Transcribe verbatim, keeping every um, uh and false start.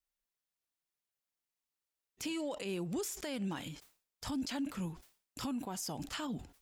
ที โอ เอ วูสเตนใหม่ทนชั้นครูทนกว่าสองเท่า